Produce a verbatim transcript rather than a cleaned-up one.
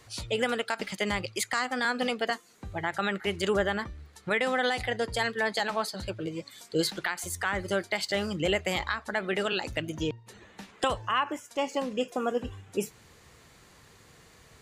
एकदम मतलब काफ़ी खतरनाक है। इस कार का नाम तो नहीं पता, बड़ा कमेंट करके जरूर बताना। वीडियो को लाइक कर दो, चैनल पर चैनल को सब्सक्राइब कर लीजिए। तो इस प्रकार से इस कार की थोड़ी टेस्ट ड्राइविंग ले लेते हैं। आप फटाफट वीडियो को लाइक कर दीजिए। तो आप इस टेस्ट ड्राइविंग देख तो मतलब कि इस